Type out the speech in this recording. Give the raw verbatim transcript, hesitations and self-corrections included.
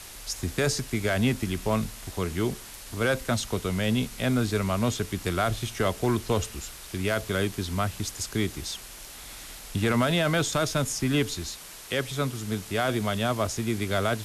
Στη θέση τηγανίτη λοιπόν του χωριού βρέθηκαν σκοτωμένοι ένας Γερμανός επιτελάρχης και ο ακόλουθός τους, στη διάρκεια δηλαδή της μάχης της Κρήτης. Οι Γερμανοί αμέσως άρχισαν τις συλλήψεις. Έπιασαν τους Μιλτιάδη, Μανιά, Βασίλη, Διγαλάκη